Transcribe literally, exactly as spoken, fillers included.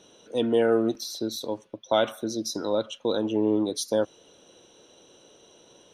Emeritus of Applied Physics and Electrical Engineering at Stanford.